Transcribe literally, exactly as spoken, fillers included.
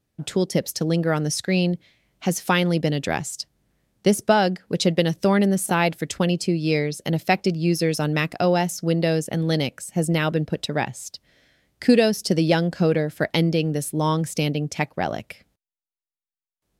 tooltips to linger on the screen, has finally been addressed. This bug, which had been a thorn in the side for twenty-two years and affected users on Mac O S, Windows, and Linux, has now been put to rest. Kudos to the young coder for ending this long-standing tech relic.